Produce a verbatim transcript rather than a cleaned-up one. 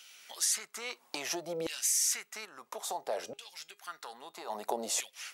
C'était, et je dis bien c'était, le pourcentage d'orge de printemps noté dans des conditions